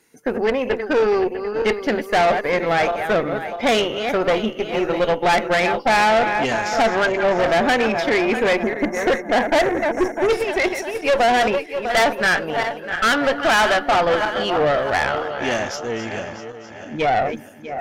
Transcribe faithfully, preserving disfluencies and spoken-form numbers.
So Winnie the Pooh dipped himself in like some paint so that he could be the little black rain cloud, yes. covering over the honey tree so that he could steal the honey. That's not me. I'm the cloud that follows Eeyore around. Yes, there you go. Yes. Yes.